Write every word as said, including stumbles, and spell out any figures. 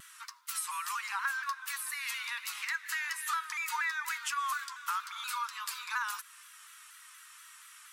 Solo hay algo que sigue vigente, es tu amigo el Huichol, amigo de amigas.